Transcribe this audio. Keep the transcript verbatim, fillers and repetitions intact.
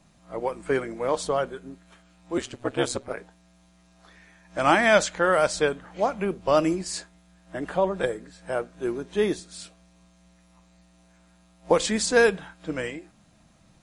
I wasn't feeling well, so I didn't wish to participate. And I asked her, I said, what do bunnies and colored eggs have to do with Jesus? What she said to me